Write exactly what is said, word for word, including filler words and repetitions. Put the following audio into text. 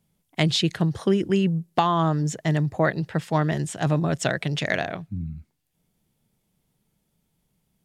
and she completely bombs an important performance of a Mozart concerto. Mm.